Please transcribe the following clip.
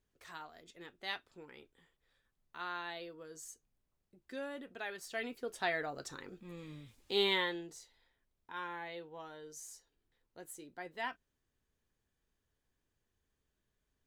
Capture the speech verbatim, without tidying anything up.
college. And at that point, I was good, but I was starting to feel tired all the time. Mm. And I was, let's see, by that